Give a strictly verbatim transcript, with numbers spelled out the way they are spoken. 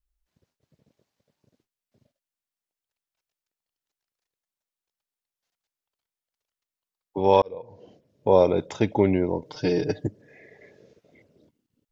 Voilà. Voilà, très connu, donc très...